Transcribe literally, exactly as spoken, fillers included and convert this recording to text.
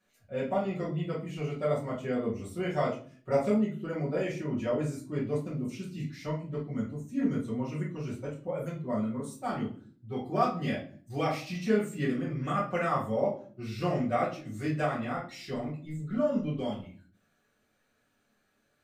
Pan Incognito pisze, że teraz macie ja dobrze słychać. Pracownik, któremu daje się udziały, zyskuje dostęp do wszystkich ksiąg i dokumentów firmy, co może wykorzystać po ewentualnym rozstaniu. Dokładnie. Właściciel firmy ma prawo żądać wydania ksiąg i wglądu do nich.